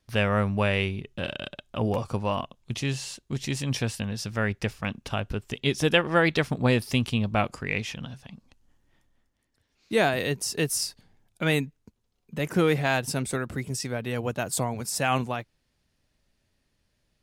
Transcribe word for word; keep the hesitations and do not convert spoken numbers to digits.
their own way uh, a work of art, which is which is interesting. It's a very different type of thing. It's a very different way of thinking about creation, I think. Yeah, it's it's. I mean, they clearly had some sort of preconceived idea what that song would sound like.